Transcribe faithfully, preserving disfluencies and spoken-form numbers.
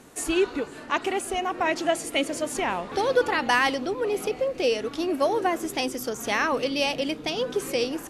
município a crescer na parte da assistência social. Todo o trabalho do município inteiro que envolva a assistência social, ele, é, ele tem que ser